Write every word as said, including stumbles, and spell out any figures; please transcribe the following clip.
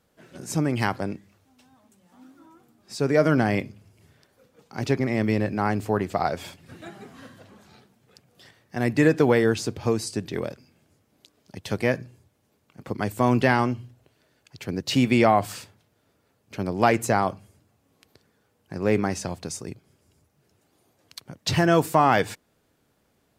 something happened. So the other night, I took an Ambien at nine forty-five. And I did it the way you're supposed to do it. I took it, I put my phone down, I turned the T V off, turned the lights out, I laid myself to sleep. About ten oh five,